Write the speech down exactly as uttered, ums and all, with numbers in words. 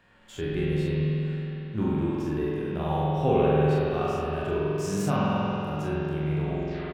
随便先录一录之类的。然后后来的想法是，那就直上好了，反正也没有